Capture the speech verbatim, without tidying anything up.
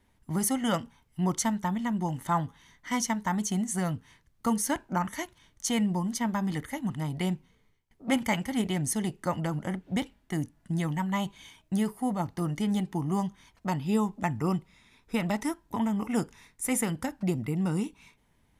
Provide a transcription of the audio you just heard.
với số lượng một trăm tám mươi lăm buồng phòng, hai trăm tám mươi chín giường, công suất đón khách trên bốn trăm ba mươi lượt khách một ngày đêm. Bên cạnh các địa điểm du lịch cộng đồng đã được biết từ nhiều năm nay như khu bảo tồn thiên nhiên Pù Luông, Bản Hiêu, Bản Đôn, huyện Bá Thước cũng đang nỗ lực xây dựng các điểm đến mới